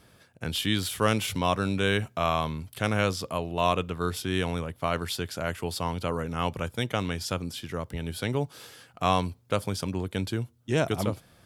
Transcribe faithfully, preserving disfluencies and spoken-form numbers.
And she's French, modern day. Um, kind of has a lot of diversity, only like five or six actual songs out right now. But I think on May seventh, she's dropping a new single. Um, definitely something to look into. Yeah. Good I'm, stuff.